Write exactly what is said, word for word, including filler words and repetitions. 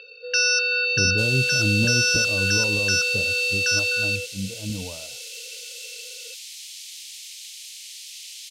The date and nature of Rollo's death is not mentioned anywhere.